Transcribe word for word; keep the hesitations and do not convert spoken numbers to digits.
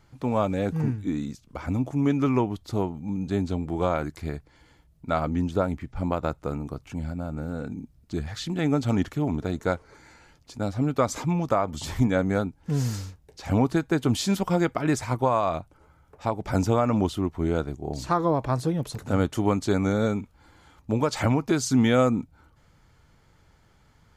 동안에 음. 구, 많은 국민들로부터 문재인 정부가 이렇게 나 민주당이 비판받았던 것 중에 하나는 이제 핵심적인 건 저는 이렇게 봅니다. 그러니까 지난 삼 년 동안 산무다 무슨 얘기냐면 음. 잘못할 때 좀 신속하게 빨리 사과하고 반성하는 모습을 보여야 되고 사과와 반성이 없었다. 그다음에 두 번째는 뭔가 잘못됐으면